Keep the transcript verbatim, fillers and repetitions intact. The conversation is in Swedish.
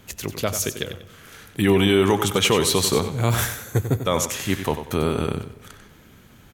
elektroklassiker. Det gjorde ju Rockers by Choice också. Ja. Dansk hiphop.